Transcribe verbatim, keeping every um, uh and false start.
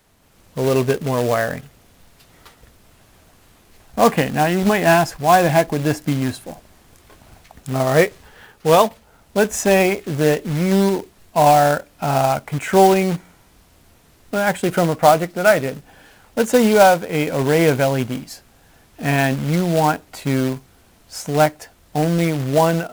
a little bit more wiring. Okay, now you might ask, why the heck would this be useful? All right, well, let's say that you are uh, controlling, well, actually from a project that I did. Let's say you have an array of L E Ds and you want to select only one